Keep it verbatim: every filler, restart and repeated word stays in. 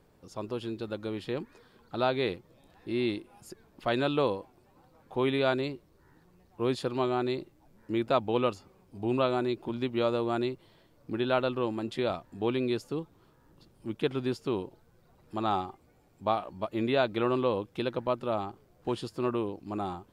సంతోషించదగ్గ విషయం. అలాగే ఈ ఫైనల్లో కోహ్లీ కానీ, రోహిత్ శర్మ కానీ, మిగతా బౌలర్స్ బూమ్రా కానీ, కుల్దీప్ యాదవ్ కానీ మిడిల్ ఆర్డర్లో మంచిగా బౌలింగ్ చేస్తూ వికెట్లు తీస్తూ మన బా ఇండియా గెలవడంలో కీలక పాత్ర పోషిస్తున్నాడు మన